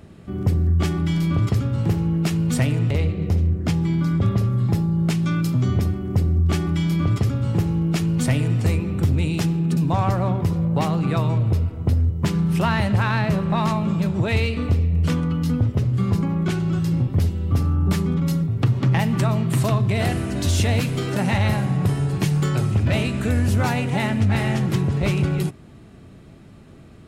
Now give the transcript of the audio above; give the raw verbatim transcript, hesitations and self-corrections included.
Same saying think of me tomorrow while you're flying high upon your way. And don't forget to shake the hand of your maker's right hand man who paid you.